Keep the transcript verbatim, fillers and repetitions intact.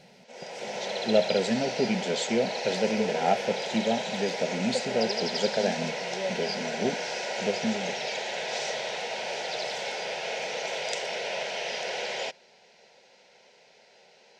La present autorització esdevindrà efectiva des de l'inici del curs acadèmic dos mil u dos mil dos.